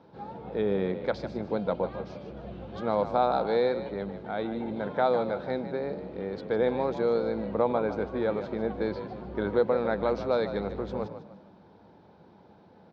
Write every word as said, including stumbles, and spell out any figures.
eh, casi cincuenta pozos. Es una gozada ver que hay mercado emergente, eh, esperemos, yo en broma les decía a los jinetes que les voy a poner una cláusula de que en los próximos